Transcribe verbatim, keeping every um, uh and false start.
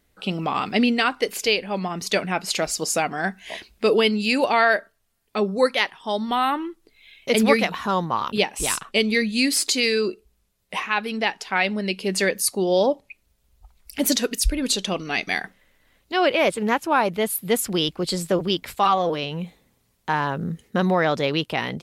working mom. I mean, not that stay-at-home moms don't have a stressful summer, but when you are a work-at-home mom, it's work-at-home mom. Yes. Yeah. And you're used to having that time when the kids are at school, it's a to- it's pretty much a total nightmare. No, it is. And that's why this this week, which is the week following um, Memorial Day weekend,